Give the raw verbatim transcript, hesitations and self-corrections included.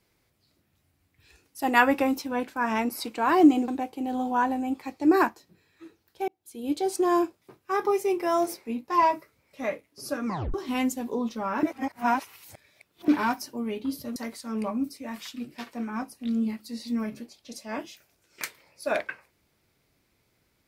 So now we're going to wait for our hands to dry and then come back in a little while and then cut them out. Okay, see you just now. Hi boys and girls, we're back. Okay, so my hands have all dried. I cut them out already, so it takes so long to actually cut them out and you have to sit and wait for teacher Tash. So